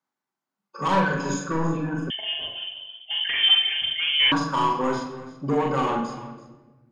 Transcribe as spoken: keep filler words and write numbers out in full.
Prior to school uniform, mascot was Bulldogs.